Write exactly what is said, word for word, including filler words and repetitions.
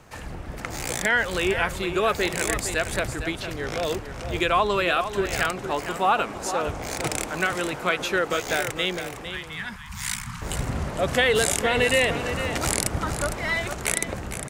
Apparently, after you go up eight hundred steps after beaching your boat, you get all the way up to a town called the Bottom. So I'm not really quite sure about that naming idea. Okay, let's run it in.